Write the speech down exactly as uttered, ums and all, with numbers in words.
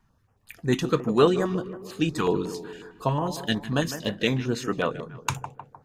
They took up William Clito's cause and commenced a dangerous rebellion.